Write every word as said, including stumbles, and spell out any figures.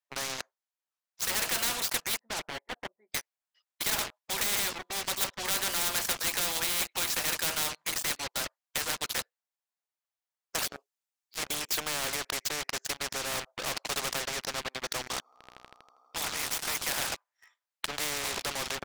शहर का नाम उसके बीच में आता है क्या सब्जी के? या पूरे वो मतलब पूरा जो नाम है सब्जी का वही कोई शहर का नाम भी सेम होता है, ऐसा कुछ है? ये बीच में आगे पीछे किसी भी तरह आप, आप खुद बताइए तो मैं नहीं बताऊंगा। और इसमें क्या है, क्योंकि एकदम ऑलरेडी